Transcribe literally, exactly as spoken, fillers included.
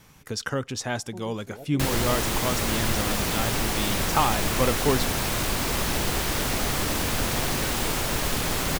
because Kirk just has to go like a few more yards across the end zone and the Giants will be tied. But of course,